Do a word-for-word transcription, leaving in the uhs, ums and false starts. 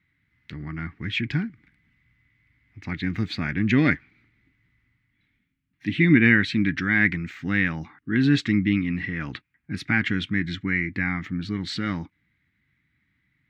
Don't want to waste your time. I'll talk to you on the flip side. Enjoy! The humid air seemed to drag and flail, resisting being inhaled, as Patros made his way down from his little cell.